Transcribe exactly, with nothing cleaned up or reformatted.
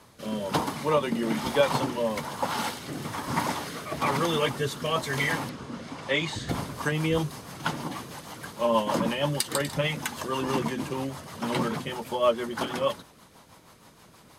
Um, what other gear? We got some, uh, I really like this sponsor here, Ace Premium, uh, enamel spray paint. It's a really, really good tool in order to camouflage everything up.